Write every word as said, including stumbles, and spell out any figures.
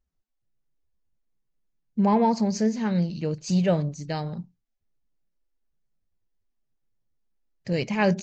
毛毛虫身上有肌肉，你知道吗？对，它有